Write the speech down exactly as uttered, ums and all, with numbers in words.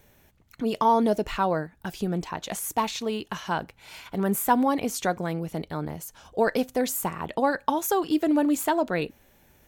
We all know the power of human touch, especially a hug. And when someone is struggling with an illness, or if they're sad, or also even when we celebrate,